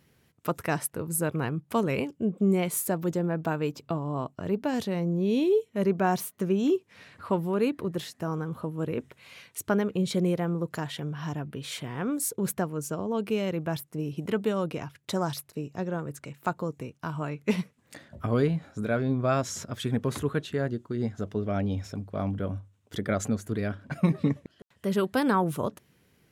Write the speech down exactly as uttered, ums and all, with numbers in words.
podcastu v Zorném poli. Dnes sa budeme baviť o rybaření, rybárství, chovu ryb, udržiteľném chovu ryb s panem inženýrem Lukášem Harabišem z Ústavu zoológie, rybárství, hydrobiologie a včelařství Agronomické fakulty. Ahoj. Ahoj, zdravím vás a všechny posluchači a děkuji za pozvání sem k vám do překrásného studia. Takže úplně na úvod.